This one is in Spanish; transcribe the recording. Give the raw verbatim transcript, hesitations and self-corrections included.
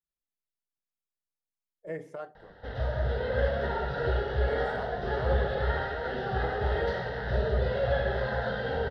Exacto, exacto. Claro, pues si no, no puedes, no puedes